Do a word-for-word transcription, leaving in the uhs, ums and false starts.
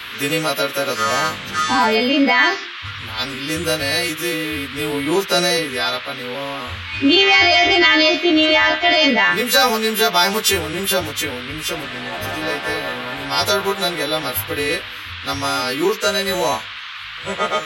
ದಿನಿ ಮಾತಾಡ್ತಾ ಇರೋದು. ಎಲ್ಲಿಂದ? ನಾನು ಇಲ್ಲಿಂದಾನೆ. ಇದು ನೀವು ಇವ್ರು ತಾನೆ? ಯಾರಪ್ಪ ನೀವು? ನೀವ್ ಯಾರು ಹೇಳಿ? ನಾನು ಹೇಳ್ತೀನಿ. ನೀವ್ ಯಾರ ಕಡೆಯಿಂದ? ನಿಮಿಷ ಒಂದ್ ನಿಮಿಷ ಬಾಯಿ ಮುಚ್ಚಿ, ಒಂದ್ ನಿಮಿಷ ಮುಚ್ಚಿ, ಒಂದ್ ನಿಮಿಷ ಮುಚ್ಚಿ. ಮಾತಾಡ್ಬಿಟ್ಟು ನನ್ಗೆಲ್ಲ ಮರ್ಸ್ಬಿಡಿ. ನಮ್ಮ ಇವ್ರು ತಾನೆ ನೀವು?